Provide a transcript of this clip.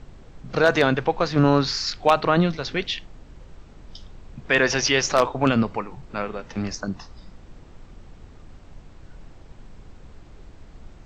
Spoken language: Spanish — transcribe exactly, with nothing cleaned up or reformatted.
relativamente poco, hace unos cuatro años la Switch, pero esa sí ha estado acumulando polvo, la verdad, en mi estante.